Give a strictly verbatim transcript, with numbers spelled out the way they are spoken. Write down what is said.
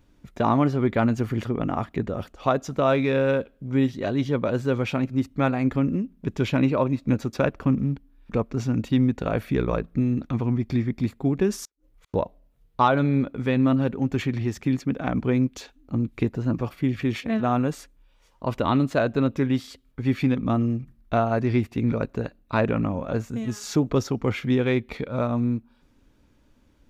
Damals habe ich gar nicht so viel drüber nachgedacht. Heutzutage würde ich ehrlicherweise wahrscheinlich nicht mehr allein gründen, wird wahrscheinlich auch nicht mehr zu zweit gründen. Ich glaube, dass ein Team mit drei, vier Leuten einfach wirklich, wirklich gut ist. Vor allem, wenn man halt unterschiedliche Skills mit einbringt, dann geht das einfach viel, viel schneller alles. Auf der anderen Seite natürlich, wie findet man äh, die richtigen Leute? I don't know. Also es ja. ist super, super schwierig. Ähm,